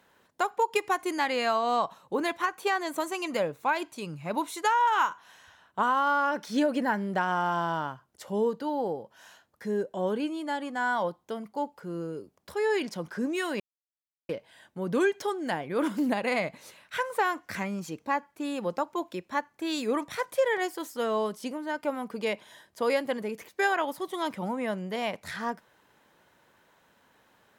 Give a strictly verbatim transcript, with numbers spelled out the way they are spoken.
떡볶이 파티 날이에요. 오늘 파티하는 선생님들 파이팅 해봅시다. 아, 기억이 난다. 저도 그 어린이날이나 어떤 꼭 그 토요일 전 금요일 뭐 놀톤날 요런 날에 항상 간식 파티 뭐 떡볶이 파티 요런 파티를 했었어요. 지금 생각하면 그게 저희한테는 되게 특별하고 소중한 경험이었는데 다